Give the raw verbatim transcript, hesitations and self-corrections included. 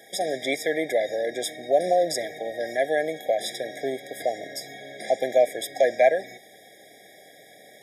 On the G thirty driver are just one more example of our never-ending quest to improve performance, helping golfers play better,